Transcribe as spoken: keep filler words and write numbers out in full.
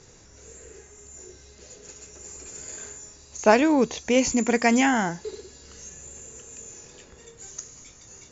салют песня про коня